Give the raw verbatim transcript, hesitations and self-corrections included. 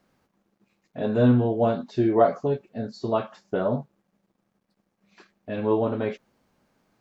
And then we'll want to right click and select fill. And we'll want to make